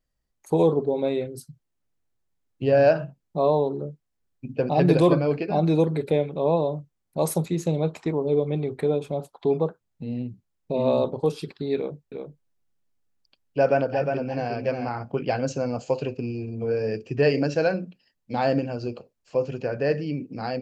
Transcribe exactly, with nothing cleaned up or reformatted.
فوق ال أربعمية مثلا. ياه. اه والله. انت بتحب عندي الافلام درج قوي كده؟ عندي درج كامل، اه. اصلا في سينمات كتير قريبه مني وكده عشان أنا في اكتوبر، امم. امم. فبخش كتير آه. لا بقى، انا بحب ان انا اجمع كل، يعني مثلا انا في فتره الابتدائي مثلا معايا منها ذكرى، فتره اعدادي معايا